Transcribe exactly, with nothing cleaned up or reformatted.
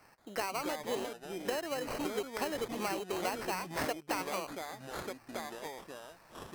गावामध्ये दरवर्षी विठ्ठल रुक्माई देवाचा सप्ताह